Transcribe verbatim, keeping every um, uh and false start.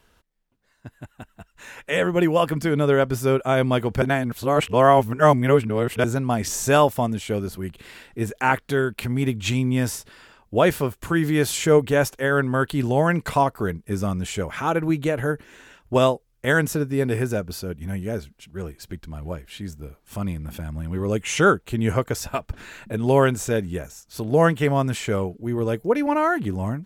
Hey everybody, welcome to another episode. I am Michael Penn, and as in myself on the show this week is actor, comedic genius, wife of previous show guest Aaron Murky. Lauren Cochran is on the show. How did we get her? Well, Aaron said at the end of his episode, you know, you guys should really speak to my wife. She's the funny in the family. And we were like, sure, can you hook us up? And Lauren said yes. So Lauren came on the show. We were like, what do you want to argue, Lauren?